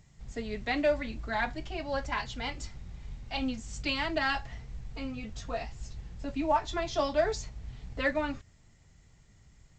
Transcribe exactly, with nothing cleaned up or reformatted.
So you'd bend over, you'd grab the cable attachment, and you'd stand up and you'd twist. So if you watch my shoulders, they're going